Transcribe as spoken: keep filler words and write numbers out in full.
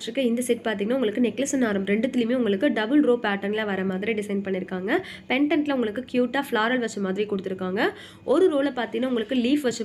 இந்த செட் பார்த்தீங்கன்னா உங்களுக்கு நெக்லஸ் அண்ட் ஆரம் ரெண்டுத்துலையுமே உங்களுக்கு டபுள் ரோ பேட்டர்னில் வர மாதிரி டிசைன் பண்ணியிருக்காங்க. பென்டென்ட்டில் உங்களுக்கு க்யூட்டாக ஃப்ளாரல் வச்ச மாதிரி கொடுத்துருக்காங்க. ஒரு ரோவில் பார்த்தீங்கன்னா உங்களுக்கு லீஃப் வச்ச